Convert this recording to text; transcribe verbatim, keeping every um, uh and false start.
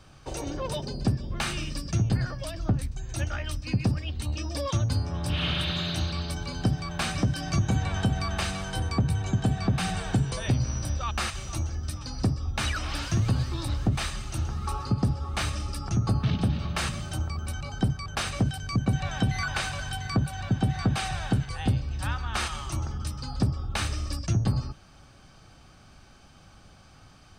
No, please, spare my life, and I don't give you anything you want. Hey, stop it. Hey, come on.